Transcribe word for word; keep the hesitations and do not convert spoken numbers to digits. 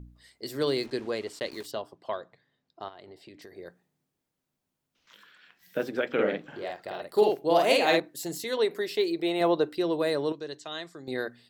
is really a good way to set yourself apart uh, in the future here. That's exactly right. Yeah, got it. Cool. Well, hey, I sincerely appreciate you being able to peel away a little bit of time from your